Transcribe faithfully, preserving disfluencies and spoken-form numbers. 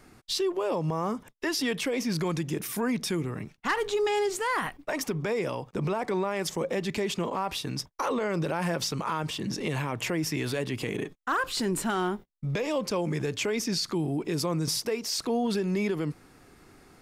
She will, Ma. This year, Tracy's going to get free tutoring. How did you manage that? Thanks to BAEO, the Black Alliance for Educational Options, I learned that I have some options in how Tracy is educated. Options, huh? BAEO told me that Tracy's school is on the state Schools in Need of Improvement